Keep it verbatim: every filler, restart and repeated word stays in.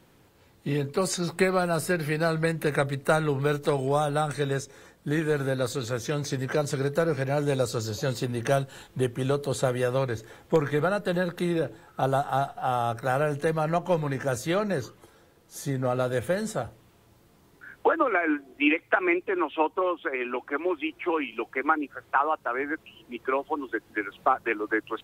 Y entonces, ¿qué van a hacer finalmente, capitán Humberto Gual Ángeles, líder de la Asociación Sindical, secretario general de la Asociación Sindical de Pilotos Aviadores? Porque van a tener que ir a, la, a, a aclarar el tema, no a comunicaciones, sino a la defensa. Bueno, la, directamente nosotros eh, lo que hemos dicho y lo que he manifestado a través de tus micrófonos, de, de, de, de, de tu